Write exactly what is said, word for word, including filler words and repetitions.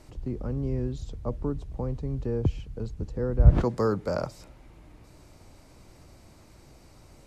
to the unused, upwards-pointing dish as the pterodactyl bird bath.